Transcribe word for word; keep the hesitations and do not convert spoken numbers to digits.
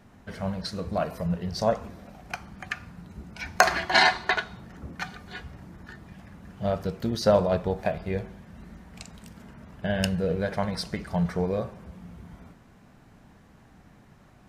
electronics look like from the inside. I have the two cell LiPo pack here and the electronic speed controller.